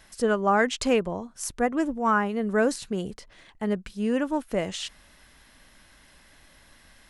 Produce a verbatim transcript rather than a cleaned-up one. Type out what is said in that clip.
stood a large table spread with wine and roast meat and a beautiful fish.